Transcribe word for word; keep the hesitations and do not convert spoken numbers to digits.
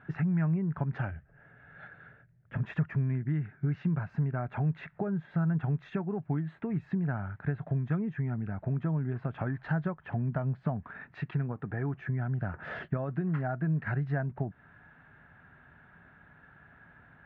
생명인 검찰. 정치적 중립이 의심받습니다. 정치권 수사는 정치적으로 보일 수도 있습니다. 그래서 공정이 중요합니다. 공정을 위해서 절차적 정당성 지키는 것도 매우 중요합니다. 여든 야든 가리지 않고